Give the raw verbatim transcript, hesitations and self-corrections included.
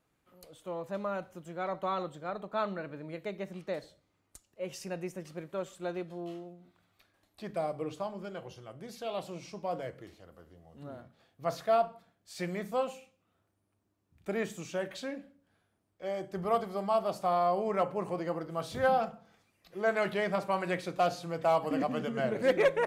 στο θέμα το τσιγάρο από το άλλο τσιγάρο το κάνουν, ρε παιδί μου, γιατί και αθλητές. Έχεις συναντήσει τέτοιες περιπτώσεις δηλαδή που. Κοίτα, μπροστά μου δεν έχω συναντήσει, αλλά στο σου πάντα υπήρχε, ρε παιδί μου. Ναι. Βασικά, συνήθως, τρεις στους έξι, ε, την πρώτη εβδομάδα στα ούρα που έρχονται για προετοιμασία, λένε: «Οκ, okay, θα σπάμε για εξετάσεις μετά από δεκαπέντε μέρες».